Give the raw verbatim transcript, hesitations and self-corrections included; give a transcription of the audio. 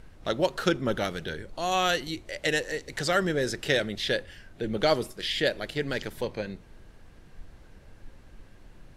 Like, what could MacGyver do? Oh, you, and because I remember as a kid, I mean, shit, the MacGyver was the shit. Like, he'd make a flippin',